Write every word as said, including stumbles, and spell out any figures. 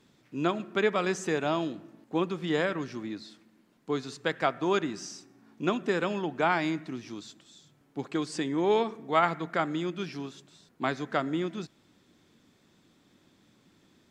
não prevalecerão quando vier o juízo, pois os pecadores não terão lugar entre os justos, porque o Senhor guarda o caminho dos justos, mas o caminho dos